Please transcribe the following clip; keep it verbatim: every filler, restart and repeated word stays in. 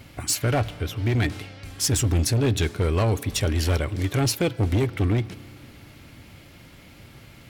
transferat pe subimentii. Se subînțelege că la oficializarea unui transfer, obiectului